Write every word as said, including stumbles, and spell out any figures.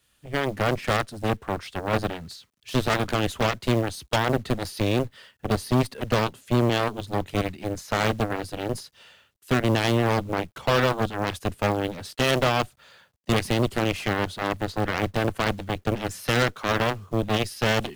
hearing gunshots as they approached the residence. The Chisago County SWAT team responded to the scene. A deceased adult female was located inside the residence. thirty-nine-year-old Mike Carter was arrested following a standoff. The Sandy County Sheriff's Office later identified the victim as Sarah Carter, who they said